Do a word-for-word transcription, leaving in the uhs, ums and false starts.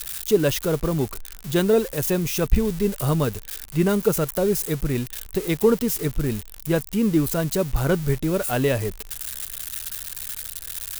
चे लष्करप्रमुख general S M Shafiuddin Ahmad दिनांक सत्तावीस एप्रिल ते एकोणतीस एप्रिल या तीन दिवसांच्या भारत भेटीवर आले आहेत.